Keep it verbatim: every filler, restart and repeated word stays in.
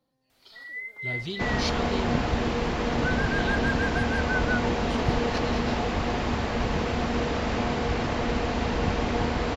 La ville de Chalais.